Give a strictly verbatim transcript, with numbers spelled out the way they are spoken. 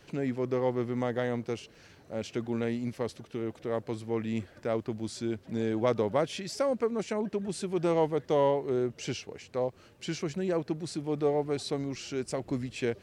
No i wodorowe wymagają też szczególnej infrastruktury, która pozwoli te autobusy ładować. I z całą pewnością autobusy wodorowe to przyszłość. To przyszłość, no i autobusy wodorowe są już całkowicie